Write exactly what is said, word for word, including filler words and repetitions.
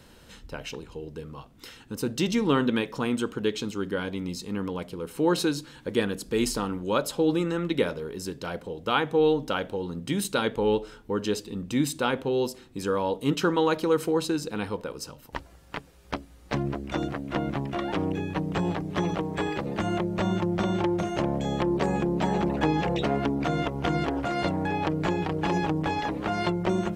to actually hold them up. And so did you learn to make claims or predictions regarding these intermolecular forces? Again, it's based on what's holding them together. Is it dipole-dipole, dipole-induced dipole, or just induced dipoles? These are all intermolecular forces, and I hope that was helpful.